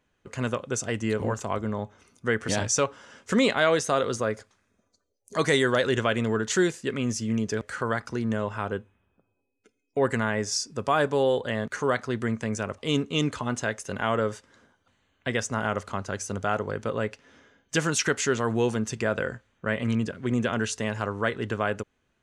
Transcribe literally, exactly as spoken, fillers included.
kind of the, this idea of orthogonal, very precise. Yeah. So for me, I always thought it was like, okay, you're rightly dividing the word of truth. It means you need to correctly know how to organize the Bible and correctly bring things out of in, in context and out of, I guess not out of context in a bad way, but like different scriptures are woven together, right? And you need to, we need to understand how to rightly divide the